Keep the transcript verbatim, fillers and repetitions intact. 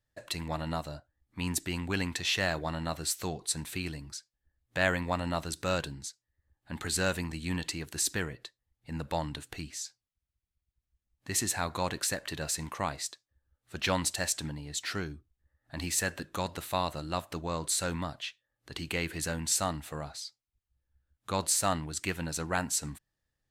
Accepting one another means being willing to share one another's thoughts and feelings, bearing one another's burdens, and preserving the unity of the Spirit in the bond of peace. This is how God accepted us in Christ, for John's testimony is true, and he said that God the Father loved the world so much that he gave his own Son for us. God's Son was given as a ransom